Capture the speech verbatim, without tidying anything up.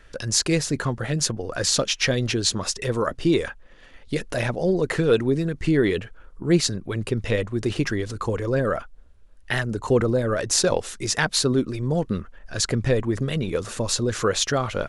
and scarcely comprehensible as such changes must ever appear, yet they have all occurred within a period recent when compared with the history of the Cordillera, and the Cordillera itself is absolutely modern as compared with many of the fossiliferous strata